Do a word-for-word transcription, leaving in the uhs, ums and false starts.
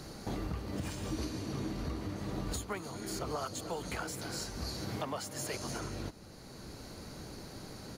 Springholes are large boltcasters. I must disable them.